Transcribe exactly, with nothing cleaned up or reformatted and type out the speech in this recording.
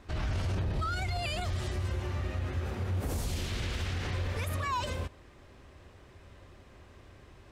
Marty! This way!